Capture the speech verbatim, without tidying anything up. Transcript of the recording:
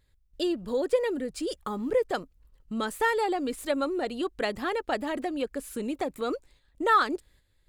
ఈ భోజనం రుచి అమృతం, మసాలాల మిశ్రమం మరియు ప్రధాన పదార్ధం యొక్క సున్నితత్వం నా అంచు.